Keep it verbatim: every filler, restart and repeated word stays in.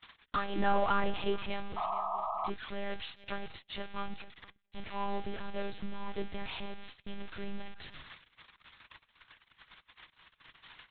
I know I hate him, declared Striped Chipmunk, and all the others nodded their heads in agreement.